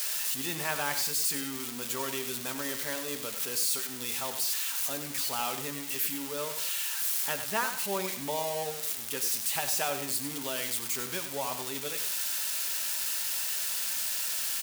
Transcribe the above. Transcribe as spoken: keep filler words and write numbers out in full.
You didn't have access to the majority of his memory apparently, but this certainly helps uncloud him, if you will. At that point, Maul gets to test out his new legs, which are a bit wobbly, but it